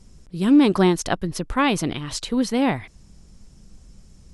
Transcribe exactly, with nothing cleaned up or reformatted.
The young man glanced up in surprise and asked who was there.